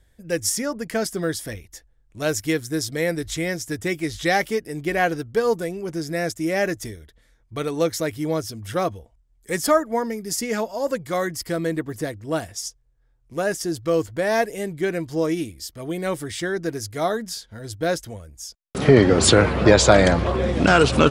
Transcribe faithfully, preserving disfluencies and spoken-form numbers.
that sealed the customer's fate. Les gives this man the chance to take his jacket and get out of the building with his nasty attitude, but it looks like he wants some trouble. It's heartwarming to see how all the guards come in to protect Les. Les is both bad and good employees, but we know for sure that his guards are his best ones. Here you go, sir. Yes, I am. Not as much